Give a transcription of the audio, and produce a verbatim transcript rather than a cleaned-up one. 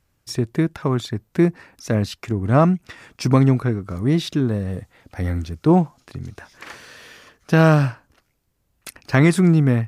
세트, 타월 세트, 쌀 십 킬로그램, 주방용 칼과 가위, 실내 방향제도 드립니다. 자, 장혜숙님의